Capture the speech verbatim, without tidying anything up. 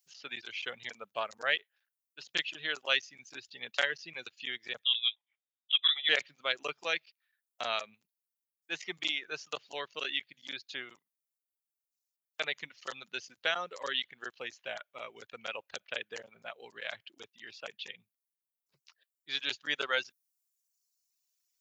So these are shown here in the bottom right. This picture here is lysine, cysteine, and tyrosine as a few examples of what reactions might look like. Um, this can be, this is the chlorophyll that you could use to kind of confirm that this is bound, or you can replace that uh, with a metal peptide there, and then that will react with your side chain. These are just relay residue